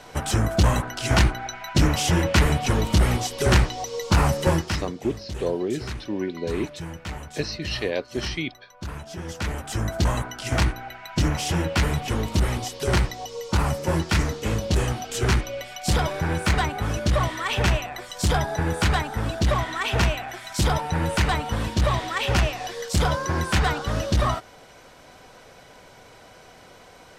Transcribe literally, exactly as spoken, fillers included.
Some good stories to relate as you shared the sheep.